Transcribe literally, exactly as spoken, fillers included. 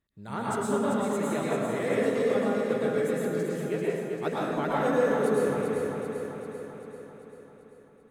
நான் சொன்னதை செய்யாமல் வேற